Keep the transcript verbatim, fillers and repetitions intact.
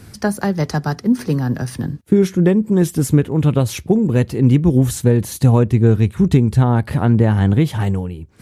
das Allwetterbad in Flingern öffnen. Für Studenten ist es mitunter das Sprungbrett in die Berufswelt, der heutige Recruiting-Tag an der Heinrich-Heine-Uni.